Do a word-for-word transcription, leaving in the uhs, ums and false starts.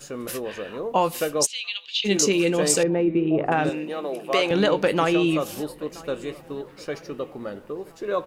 of seeing an opportunity and also maybe um, being a little bit naive.